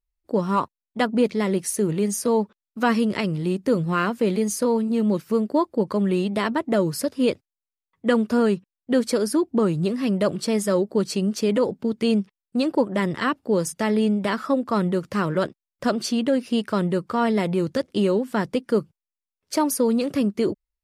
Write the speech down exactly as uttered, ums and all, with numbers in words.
của họ, đặc biệt là lịch sử Liên Xô, và hình ảnh lý tưởng hóa về Liên Xô như một vương quốc của công lý đã bắt đầu xuất hiện. Đồng thời, được trợ giúp bởi những hành động che giấu của chính chế độ Putin, những cuộc đàn áp của Stalin đã không còn được thảo luận, thậm chí đôi khi còn được coi là điều tất yếu và tích cực. Trong số những thành tựu